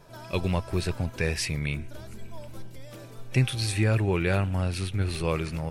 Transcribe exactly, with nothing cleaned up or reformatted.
Alguma coisa acontece em mim. Tento desviar o olhar, mas os meus olhos não